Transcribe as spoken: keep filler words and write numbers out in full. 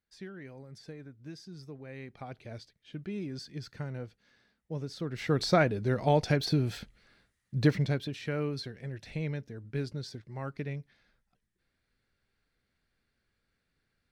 serial and say that this is the way podcasting should be is is kind of, well, that's sort of short-sighted. There are all types of different types of shows. They're entertainment, they're business, they're marketing.